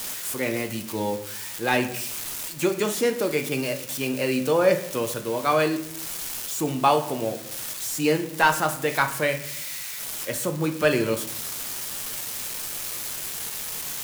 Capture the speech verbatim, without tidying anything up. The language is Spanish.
frenético. Like, yo, yo siento que quien, quien editó esto se tuvo que haber zumbado como cien tazas de café. Eso es muy peligroso.